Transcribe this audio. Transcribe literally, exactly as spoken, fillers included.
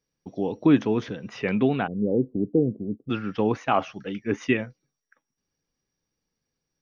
国贵州省黔东南苗族侗族自治州下属的一个县。